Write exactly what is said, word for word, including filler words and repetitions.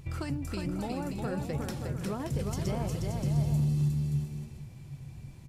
Couldn't be more perfect. Drive it today.